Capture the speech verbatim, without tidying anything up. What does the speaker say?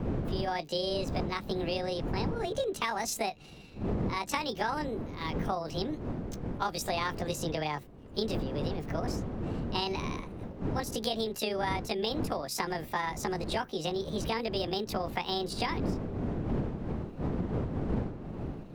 a few ideas, but nothing really planned. Well, he didn't tell us that uh, Tony Gollan uh, called him, obviously after listening to our interview with him, of course, and uh, wants to get him to uh, to mentor some of uh, some of the jockeys, and he, he's going to be a mentor for Ange Jones.